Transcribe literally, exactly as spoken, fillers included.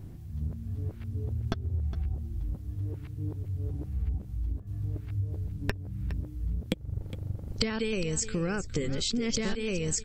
Data is corrupted. Data is